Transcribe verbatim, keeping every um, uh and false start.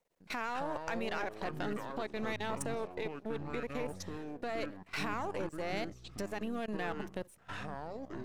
how, I mean, I have headphones plugged in right now, so it would be the case, but how is it, does anyone know if it's